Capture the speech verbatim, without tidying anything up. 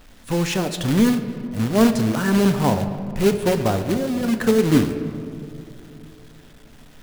Four shots to men and one to Lyman Hall, paid for by William Curlew.